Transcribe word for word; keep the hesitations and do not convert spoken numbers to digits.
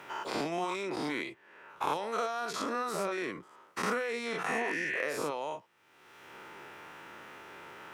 부모인 구이, 건강한 신은 살림, 프레이 포이에서